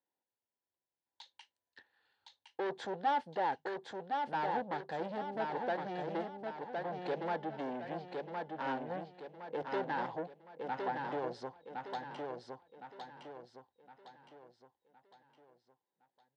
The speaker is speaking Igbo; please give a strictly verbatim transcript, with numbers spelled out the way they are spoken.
Otu NAFDAC otu na-ahụ maka ihe mmepụta niile nke mmadụ na-eri nke mmadụ aṅụ ete n'ahụ nakwa ndị ọzọ nakwa ndị ọzọ nakwa ndị ọzọ nakwa ndị ọzọ nakwa ndị ọzọ